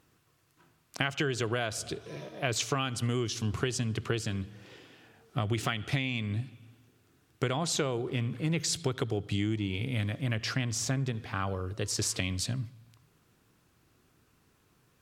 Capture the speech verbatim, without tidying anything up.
After his arrest, as Franz moves from prison to prison, uh, we find pain, but also an inexplicable beauty and in a transcendent power that sustains him.